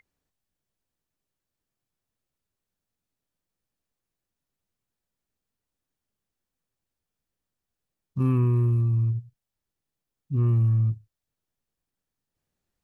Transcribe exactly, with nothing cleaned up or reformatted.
うーん。うーん。